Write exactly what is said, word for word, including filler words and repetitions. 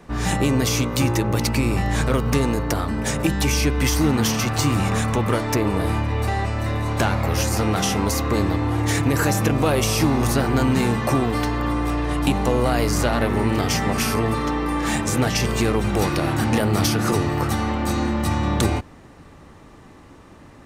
І наші діти, батьки, родини там, і ті, що пішли на щиті, побратими, також за нашими спинами. Нехай стрибає щур, загнаний у кут, і палає заревом наш маршрут. Значить, є робота для наших рук.